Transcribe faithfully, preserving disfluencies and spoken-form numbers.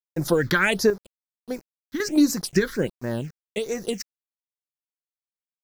And for a guy to, I mean, his music's different, man. It, it, it's